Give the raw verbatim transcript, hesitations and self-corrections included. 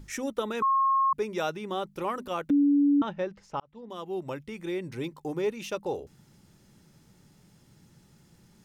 શું તમે શોપિંગ યાદીમાં ત્રણ carton Manna health sathu maavu multigrain drink ઉમેરી શકો?